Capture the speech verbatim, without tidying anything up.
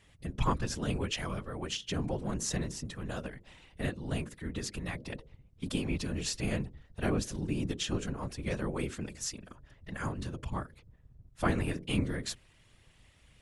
In pompous language, however, which jumbled one sentence into another, and at length grew disconnected, he gave me to understand that I was to lead the children altogether away from the casino and out into the park. Finally, his anger exploded.